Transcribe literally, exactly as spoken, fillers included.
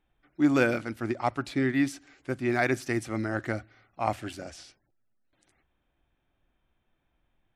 we live and for the opportunities that the United States of America offers us.